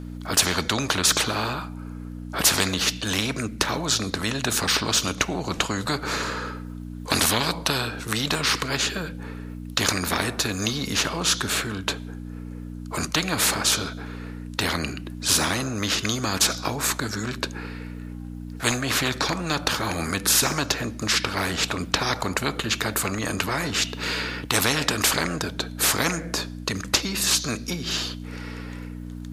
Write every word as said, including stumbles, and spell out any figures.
als wäre Dunkles klar, als wenn nicht Leben tausend wilde verschlossene Tore trüge und Worte widerspreche, deren Weite nie ich ausgefüllt, und Dinge fasse, deren Sein mich niemals aufgewühlt, wenn mich willkommener Traum mit Sammethänden streicht und Tag und Wirklichkeit von mir entweicht, der Welt entfremdet, fremd dem tiefsten Ich,